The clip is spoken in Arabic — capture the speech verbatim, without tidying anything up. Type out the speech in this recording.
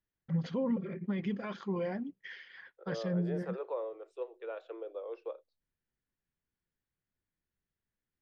الموتور ما يجيب اخره يعني. اه عايزين عشان يسلكوا نفسهم كده عشان ما يضيعوش وقت.